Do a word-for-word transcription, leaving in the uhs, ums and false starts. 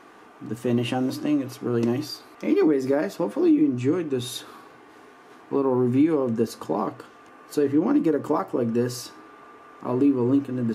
the finish on this thing. It's really nice. Anyways, guys, hopefully you enjoyed this little review of this clock. So if you want to get a clock like this, I'll leave a link in the description.